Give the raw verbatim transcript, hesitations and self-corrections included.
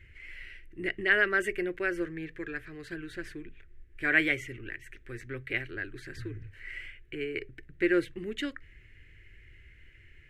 Nada más de que no puedas dormir por la famosa luz azul, que ahora ya hay celulares que puedes bloquear la luz azul, eh, pero mucho